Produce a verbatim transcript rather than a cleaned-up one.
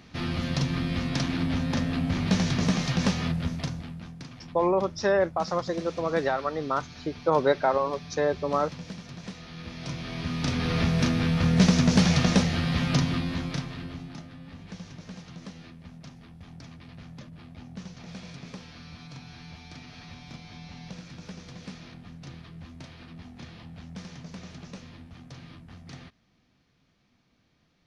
বললো হচ্ছে এর পাশাপাশি কিন্তু তোমাকে জার্মানি মাস্ট শিখতে হবে, কারণ হচ্ছে তোমার